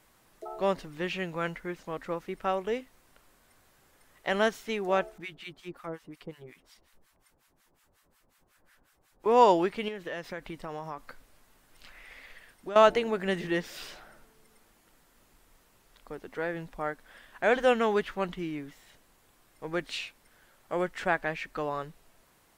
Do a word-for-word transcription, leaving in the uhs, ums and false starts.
Go into Vision Gran Turismo Trophy probably. And let's see what V G T cars we can use. Whoa, we can use the S R T Tomahawk. Well, I think we're gonna do this. Go to the driving park. I really don't know which one to use. Or which, or what track I should go on.